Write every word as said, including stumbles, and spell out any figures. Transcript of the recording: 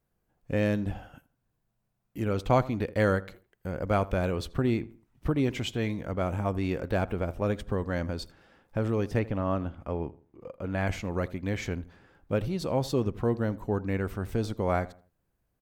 And, you know, I was talking to Eric uh, about that. It was pretty pretty interesting about how the adaptive athletics program has, has really taken on a, a national recognition. But he's also the program coordinator for physical act,